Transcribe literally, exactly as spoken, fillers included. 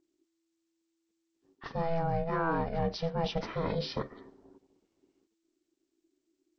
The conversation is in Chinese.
所以我要有机会去看一下。